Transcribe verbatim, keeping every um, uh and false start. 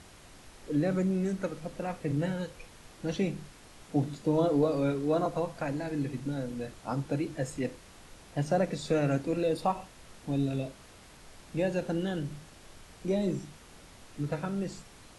اللعبة دي إن أنت بتحط لاعب في دماغك، ماشي، وبتت- و... و... وأنا أتوقع اللاعب اللي في دماغك ده عن طريق أسئلة. هسألك السؤال هتقول لي صح ولا لأ. جاهز يا فنان؟ جاهز؟ متحمس؟